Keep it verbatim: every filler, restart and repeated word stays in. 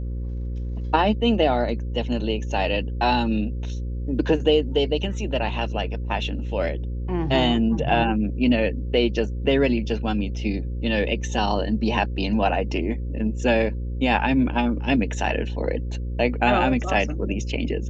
I think they are ex- definitely excited. Um, because they, they, they can see that I have like a passion for it. Mm-hmm, and mm-hmm. um, you know, they just they really just want me to, you know, excel and be happy in what I do. And so yeah, I'm I'm I'm excited for it. Like oh, I'm excited awesome. for these changes.